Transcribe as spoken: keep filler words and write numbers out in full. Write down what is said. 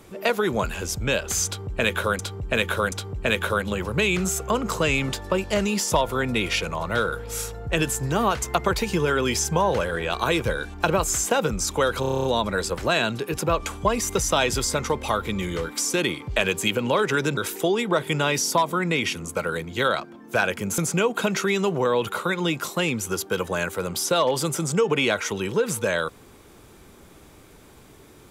everyone has missed, and it current and it current and it currently remains unclaimed by any sovereign nation on Earth. And it's not a particularly small area either. At about seven square kilometers of land, it's about twice the size of Central Park in New York City, and it's even larger than fully recognized sovereign nations that are in Europe. Vatican, since no country in the world currently claims this bit of land for themselves, and since nobody actually lives there,